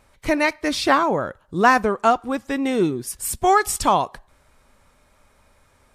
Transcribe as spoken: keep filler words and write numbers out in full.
Connect the shower. Lather up with the news. Sports talk.